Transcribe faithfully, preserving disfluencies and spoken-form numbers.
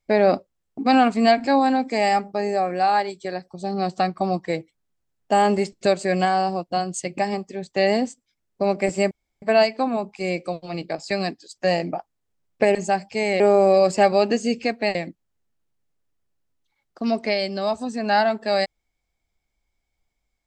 Pero bueno, al final qué bueno que han podido hablar y que las cosas no están como que tan distorsionadas o tan secas entre ustedes, como que siempre hay como que comunicación entre ustedes, va. Pero pensás que, pero, o sea, vos decís que pe- como que no va a funcionar aunque vaya.